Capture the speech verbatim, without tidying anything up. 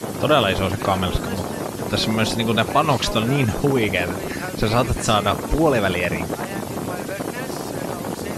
Todella iso se kaameliska, mutta tässä myös niin ne panokset on niin huikeat, että sä saatat saada puolivälieriin